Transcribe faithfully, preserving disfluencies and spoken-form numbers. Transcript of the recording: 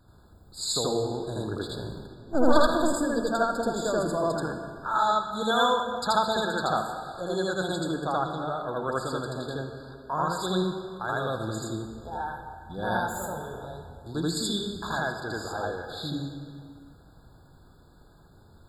Soul enriching. Well, what consider the top ten shows of all time? Uh, you know, top tens are tough. Any of the things we've been talking about are worth some attention. Honestly, I love Lucy. Yeah. Yeah. Absolutely. Lucy has desire. She